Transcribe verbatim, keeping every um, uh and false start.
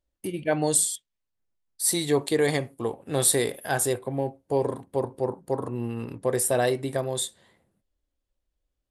Y digamos, si yo quiero ejemplo, no sé, hacer como por, por, por, por, mm, por estar ahí, digamos.